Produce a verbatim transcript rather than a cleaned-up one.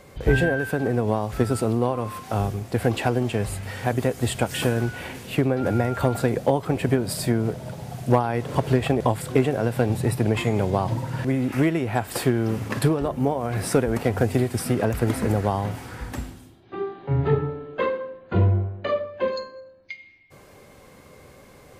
Asian elephant in the wild faces a lot of um, different challenges. Habitat destruction, human and man conflict all contributes to why the population of Asian elephants is diminishing in the wild. We really have to do a lot more so that we can continue to see elephants in the wild.